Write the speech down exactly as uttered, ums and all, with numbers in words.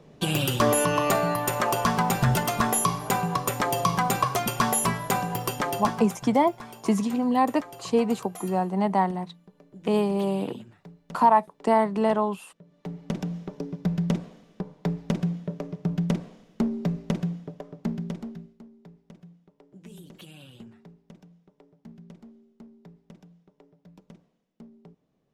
Bak eskiden çizgi filmlerde şey de çok güzeldi. Ne derler? Ee, karakterler olsun.